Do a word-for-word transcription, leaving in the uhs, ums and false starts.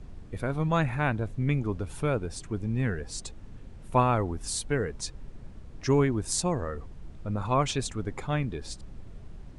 If ever my hand hath mingled the furthest with the nearest, fire with spirit, joy with sorrow, and the harshest with the kindest,